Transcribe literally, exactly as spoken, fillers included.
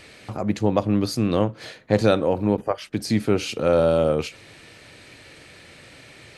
Abitur machen müssen, ne? Hätte dann auch nur fachspezifisch äh,